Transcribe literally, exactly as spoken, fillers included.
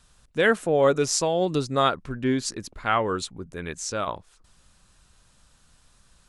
Therefore, the soul does not produce its powers within itself.